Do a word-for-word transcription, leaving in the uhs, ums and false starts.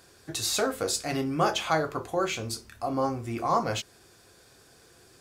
to surface and in much higher proportions among the Amish.